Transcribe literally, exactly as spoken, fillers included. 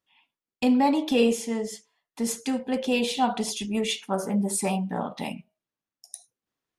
In many cases, this duplication of distribution was in the same building.